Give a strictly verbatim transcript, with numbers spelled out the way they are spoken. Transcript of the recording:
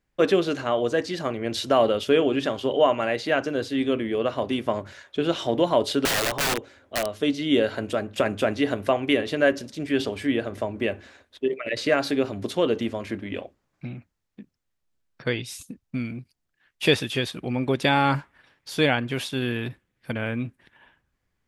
呃，就是它，我在机场里面吃到的，所以我就想说，哇，马来西亚真的是一个旅游的好地方，就是好多好吃的，然后呃，飞机也很转转转机很方便，现在进进去的手续也很方便，所以马来西亚是个很不错的地方去旅游。嗯，可以是，嗯，确实确实，我们国家虽然就是可能。